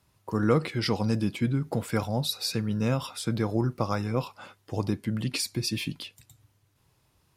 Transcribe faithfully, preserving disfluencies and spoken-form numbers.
Colloques, journées d'études, conférences, séminaires se déroulent par ailleurs pour des publics spécifiques.